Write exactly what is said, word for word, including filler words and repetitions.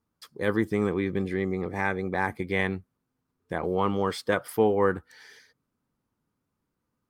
everything that we've been dreaming of having back again. That one more step forward.